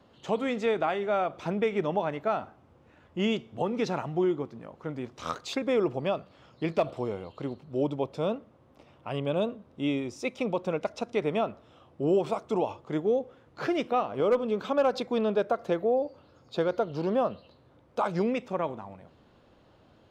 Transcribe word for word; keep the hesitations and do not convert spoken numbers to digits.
저도 이제 나이가 반백이 넘어가니까 이 먼 게 잘 안 보이거든요. 그런데 탁 칠 배율로 보면 일단 보여요. 그리고 모드 버튼 아니면은 이 세킹 버튼을 딱 찾게 되면 오, 싹 들어와. 그리고 크니까 여러분 지금 카메라 찍고 있는데 딱 대고 제가 딱 누르면 딱 육 미터라고 나오네요.